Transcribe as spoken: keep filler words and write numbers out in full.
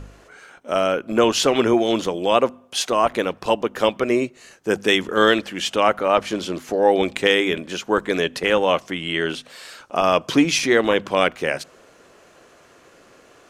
uh, know someone who owns a lot of stock in a public company that they've earned through stock options and four oh one k and just working their tail off for years, uh, please share my podcast.